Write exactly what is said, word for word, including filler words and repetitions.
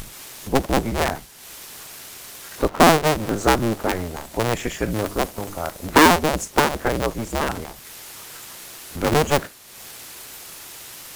Буква Г, to kraj zabił Kaina, poniesie siedmiokrotną karę. Dał więc Pan Kainowi znamia. Wnuczek